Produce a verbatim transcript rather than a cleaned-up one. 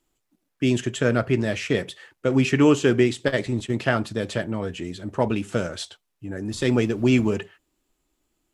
beings could turn up in their ships, but we should also be expecting to encounter their technologies, and probably first, you know, in the same way that we would